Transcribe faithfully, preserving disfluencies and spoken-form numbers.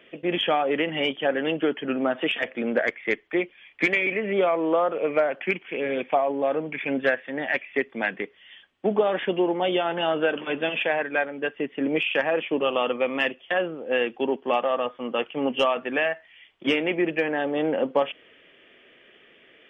bir şairin heykəlinin götürülməsi şəklində əks etdi. Güneyli ziyalılar və türk e, fəalların düşüncəsini əks etmədi. Bu qarşıdurma, yəni Azərbaycan şəhərlərində seçilmiş şəhər şuraları və mərkəz e, qrupları arasındakı mücadilə yeni bir dönəmin baş